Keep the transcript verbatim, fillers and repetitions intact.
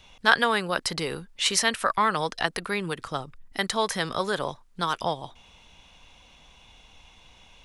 Not knowing what to do, she sent for Arnold at the Greenwood Club and told him a little, not all.